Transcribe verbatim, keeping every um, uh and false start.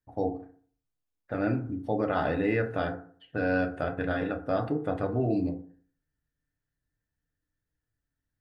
مخابر. تمام، مخابر عائلية بتاعت آه، بتاعت العيلة بتاعته، بتاعت أبوه وأمه.